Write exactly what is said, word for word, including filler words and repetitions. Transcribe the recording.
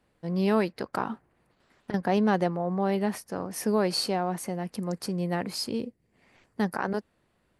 匂いとか、なんか今でも思い出すとすごい幸せな気持ちになるし、なんかあの